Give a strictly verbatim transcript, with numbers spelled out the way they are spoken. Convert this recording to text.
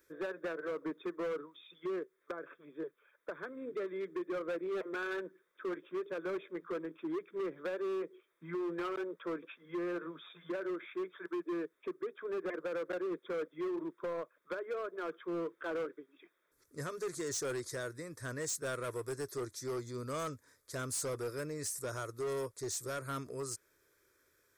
نظر در رابطه با روسیه برخیزه. به همین دلیل به داوری من ترکیه تلاش میکنه که یک محور یونان ترکیه روسیه رو شکل بده که بتونه در برابر اتحادیه اروپا و یا ناتو قرار بگیره. همونطور که اشاره کردین تنش در روابط ترکیه و یونان کم سابقه نیست و هر دو کشور هم عضو